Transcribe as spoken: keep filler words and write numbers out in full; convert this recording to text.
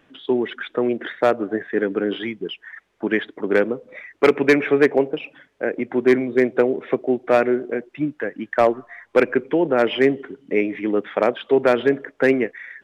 pessoas que estão interessadas em ser abrangidas por este programa, para podermos fazer contas uh, e podermos então facultar uh, tinta e cal para que toda a gente em Vila de Frades, toda a gente que tenha